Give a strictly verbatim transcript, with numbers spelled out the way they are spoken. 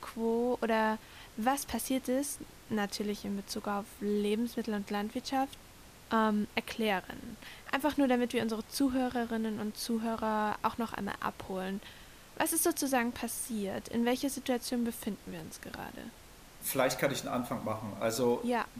quo oder was passiert ist, natürlich in Bezug auf Lebensmittel und Landwirtschaft, ähm, erklären. Einfach nur, damit wir unsere Zuhörerinnen und Zuhörer auch noch einmal abholen. Was ist sozusagen passiert? In welcher Situation befinden wir uns gerade? Vielleicht kann ich einen Anfang machen. Also ja.